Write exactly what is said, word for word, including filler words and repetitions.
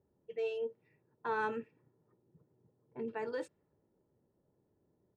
breathing. Um, and by listening